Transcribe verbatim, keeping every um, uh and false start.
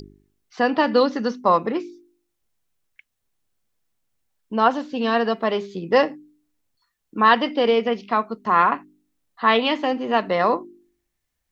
Santa Dulce dos Pobres, Nossa Senhora do Aparecida, Madre Teresa de Calcutá, Rainha Santa Isabel,